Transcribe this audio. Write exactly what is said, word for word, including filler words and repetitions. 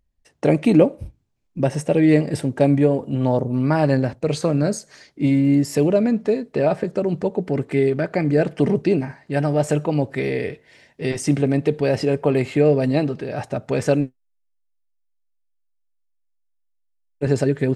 Tranquilo, vas a estar bien, es un cambio normal en las personas y seguramente te va a afectar un poco porque va a cambiar tu rutina. Ya no va a ser como que eh, simplemente puedas ir al colegio bañándote, hasta puede ser necesario que